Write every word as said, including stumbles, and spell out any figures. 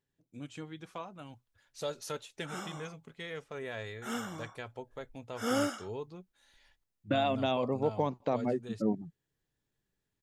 Não tinha ouvido falar, não. Só, só te interrompi mesmo porque eu falei, ah, eu- daqui a pouco vai contar o filme todo. Não, Não, não, não, po- não vou não, contar pode mais deixar. não.